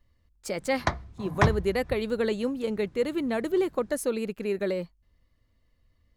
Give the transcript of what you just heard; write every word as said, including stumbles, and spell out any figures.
சேச்சே, இவ்வளவு திடக்கழிவுகளையும் எங்கள் தெருவின் நடுவிலே கொட்ட சொல்லியிருக்கிறீர்களே